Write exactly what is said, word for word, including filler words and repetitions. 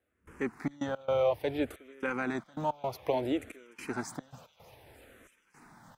Et puis euh, en fait j'ai trouvé la vallée tellement splendide que je suis resté.